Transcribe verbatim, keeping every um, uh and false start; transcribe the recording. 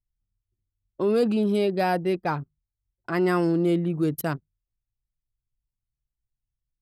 Onweghị ihe ga-adị ka anyanwụ n'eluigwe taa.